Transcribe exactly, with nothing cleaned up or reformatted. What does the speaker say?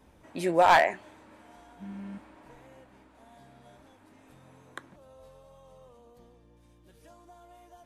ယူရတယ်